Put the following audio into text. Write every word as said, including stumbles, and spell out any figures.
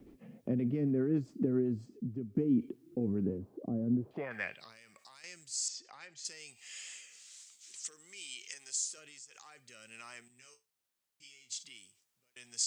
And again, there is there is debate over this. I understand that. I am I am I am saying, for me, in the studies that I've done, and I am no P H D, but in the